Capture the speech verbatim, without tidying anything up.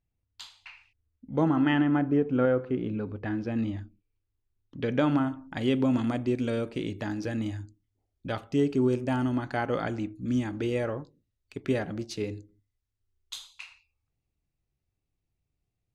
Boma mene madit loyo ki i lobo Tanzania. Dodoma aye boma madit loyo ki i Tanzania dok tye ki wel dano makato alip mia abiro ki pyera abicel.